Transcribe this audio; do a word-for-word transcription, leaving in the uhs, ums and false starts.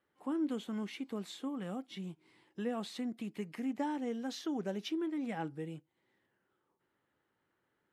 Quando sono uscito al sole oggi le ho sentite gridare lassù dalle cime degli alberi.